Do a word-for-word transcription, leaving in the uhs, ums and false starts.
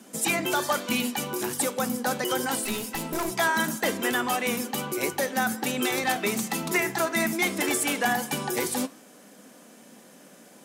Siento por ti, nació cuando te conocí. Nunca antes me enamoré. Esta es la primera vez dentro de mi felicidad. Es un